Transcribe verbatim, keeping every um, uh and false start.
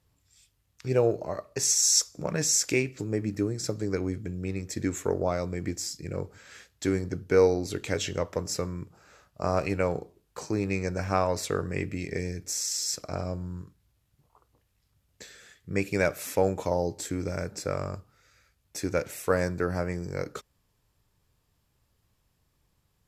you know, are, want to escape maybe doing something that we've been meaning to do for a while. Maybe it's, you know, doing the bills or catching up on some, uh, you know, cleaning in the house, or maybe it's um, making that phone call to that uh, to that friend, or having a